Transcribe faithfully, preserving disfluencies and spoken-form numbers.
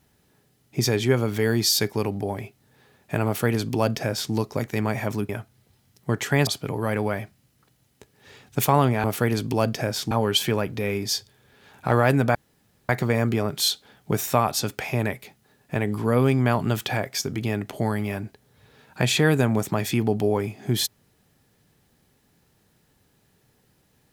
He says, "You have a very sick little boy, and I'm afraid his blood tests look like they might have leukemia. We're transferring to the hospital right away." The following hour, I'm afraid his blood tests hours feel like days. I ride in the back of an ambulance with thoughts of panic and a growing mountain of texts that began pouring in. I share them with my feeble boy, who's